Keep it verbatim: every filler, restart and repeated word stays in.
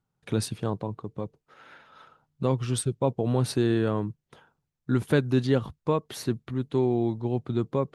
classifié en tant que pop. Donc, je sais pas, pour moi, c'est euh, le fait de dire pop, c'est plutôt groupe de pop